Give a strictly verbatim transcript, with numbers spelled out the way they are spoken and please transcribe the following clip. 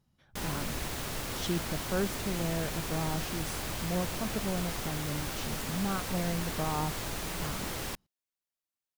Um, she prefers to wear a bra. She's more comfortable in attending. She's not wearing the bra. Um,